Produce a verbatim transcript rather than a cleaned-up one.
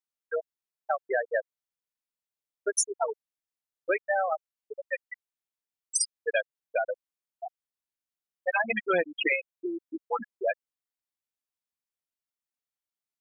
Now, yeah, yeah. Let's see how. Right now, I'm going to look at that I've got it. And I'm going to go ahead and change to one of the